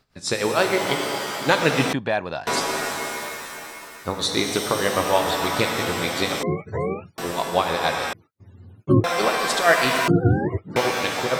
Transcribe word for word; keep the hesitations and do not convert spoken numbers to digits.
Say, well, you're, you're not going to do too bad with us. No, Steve, the program involves, we can't think of an example. Why that? We like to start each quote and equip